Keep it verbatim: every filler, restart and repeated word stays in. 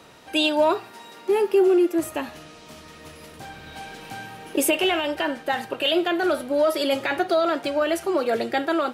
Digo, vean qué bonito está. Y sé que le va a encantar, porque le encantan los búhos y le encanta todo lo antiguo. Él es como yo, le encantan lo,